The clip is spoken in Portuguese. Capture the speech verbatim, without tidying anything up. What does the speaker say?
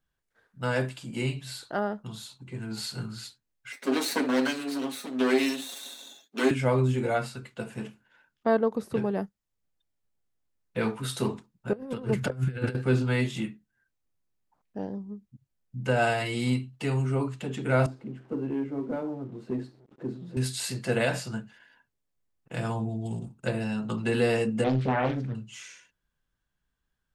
Na Epic Games, Ah, nos, aqui nos, nos- acho que toda semana eles lançam dois, dois jogos de graça quinta-feira. ah, eu não costumo Eu, olhar. eu costumo. É toda quinta-feira depois do meio-dia. É. Daí tem um jogo que tá de graça que a gente poderia jogar, não sei se, não sei se tu se interessa, né? É um, é, o nome dele é Dead Island.